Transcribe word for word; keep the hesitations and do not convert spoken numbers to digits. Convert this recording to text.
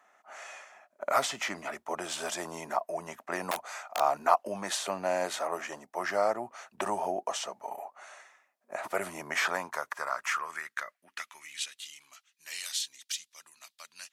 Hasiči měli podezření na únik plynu a na úmyslné založení požáru druhou osobou. První myšlenka, která člověka u takových zatím nejasných případů napadne,